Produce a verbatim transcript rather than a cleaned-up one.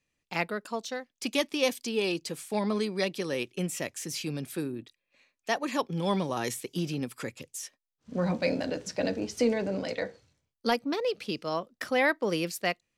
Agriculture? To get the F D A to formally regulate insects as human food. That would help normalize the eating of crickets. We're hoping that it's going to be sooner than later. Like many people, Claire believes that